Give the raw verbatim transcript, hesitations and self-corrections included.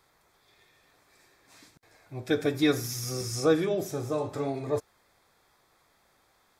Вот это дед завелся, завтра он рас...